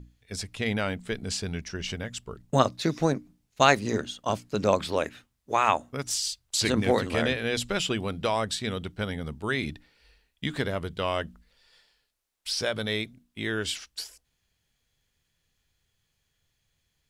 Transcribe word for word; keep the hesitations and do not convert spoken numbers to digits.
as a canine fitness and nutrition expert? Well, two point five years off the dog's life. Wow. That's significant, and especially when dogs, you know, depending on the breed, you could have a dog seven, eight years